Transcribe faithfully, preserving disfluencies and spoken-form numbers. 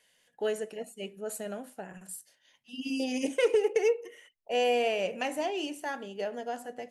Coisa que eu sei que você não faz. E... é, mas é isso, amiga. É um negócio até